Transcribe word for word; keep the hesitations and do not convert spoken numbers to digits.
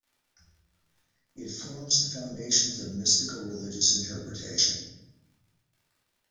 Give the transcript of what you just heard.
It forms the foundations of mystical religious interpretation.